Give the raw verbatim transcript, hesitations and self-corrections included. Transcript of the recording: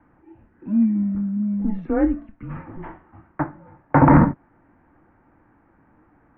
Смешарики песни.